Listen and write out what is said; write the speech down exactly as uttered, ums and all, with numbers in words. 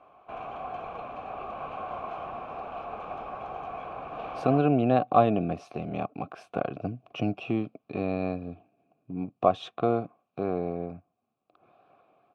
Sanırım yine aynı mesleğimi yapmak isterdim. Çünkü, eee, başka, eee